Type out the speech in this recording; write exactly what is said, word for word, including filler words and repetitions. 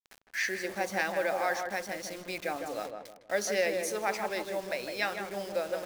十几块钱或者二十块钱新币这样子的，而且一次的话差不多也就每一样就用个那么